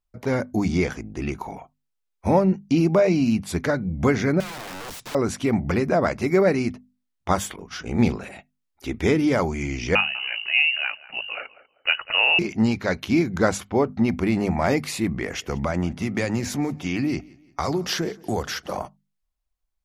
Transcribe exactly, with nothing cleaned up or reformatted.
куда-то уехать далеко. Он и боится, как бы жена стала с кем бледовать, и говорит: «Послушай, милая, теперь я уезжаю. И никаких господ не принимай к себе, чтобы они тебя не смутили, а лучше вот что.